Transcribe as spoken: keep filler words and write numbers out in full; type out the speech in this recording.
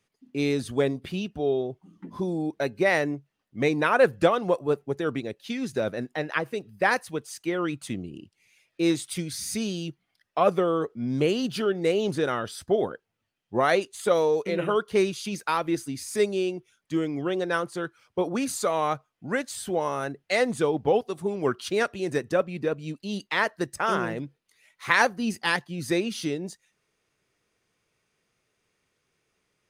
is when people who, again, may not have done what, what, what they're being accused of. And, and I think that's what's scary to me, is to see other major names in our sport, right? So in mm-hmm. her case, she's obviously singing, doing ring announcer, but we saw Rich Swann, Enzo, both of whom were champions at W W E at the time, mm-hmm. have these accusations.